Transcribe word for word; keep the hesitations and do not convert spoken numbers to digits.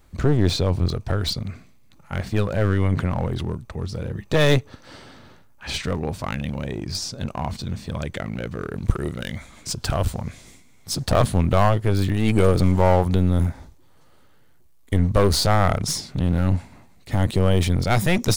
improve yourself as a person. I feel everyone can always work towards that every day. I struggle finding ways and often feel like I'm never improving. It's a tough one. It's a tough one, dog, because your ego is involved in the in both sides, you know, calculations. I think the